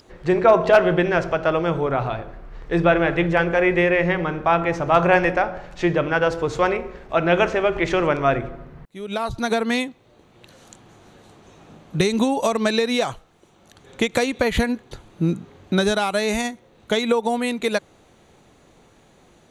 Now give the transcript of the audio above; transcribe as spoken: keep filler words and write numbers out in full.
जिनका उपचार विभिन्न अस्पतालों में हो रहा है। इस बारे में अधिक जानकारी दे रहे हैं मनपा के सभागृह नेता श्री जमुनादास पुस्वानी और नगर सेवक किशोर वनवारी। कि उल्लासनगर में डेंगू और मलेरिया के कई पेशेंट नज़र आ रहे हैं, कई लोगों में इनके